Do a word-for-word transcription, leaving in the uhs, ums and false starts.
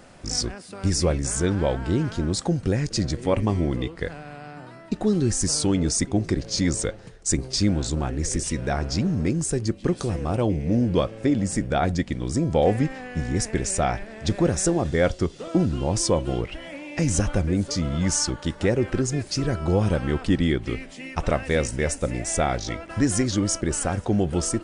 visualizando alguém que nos complete de forma única. E quando esse sonho se concretiza, sentimos uma necessidade imensa de proclamar ao mundo a felicidade que nos envolve e expressar, de coração aberto, o nosso amor. É exatamente isso que quero transmitir agora, meu querido. Através desta mensagem, desejo expressar como você